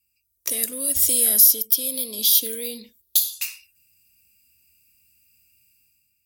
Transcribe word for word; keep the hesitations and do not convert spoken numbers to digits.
Theluthi ya sitini ni ishirini.